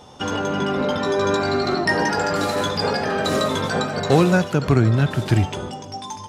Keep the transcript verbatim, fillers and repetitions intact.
Όλα τα πρωινά του Τρίτου.